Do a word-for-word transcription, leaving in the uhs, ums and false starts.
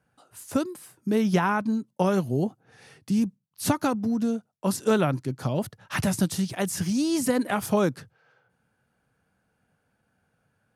fünf Milliarden Euro die Zockerbude aus Irland gekauft, hat das natürlich als Riesenerfolg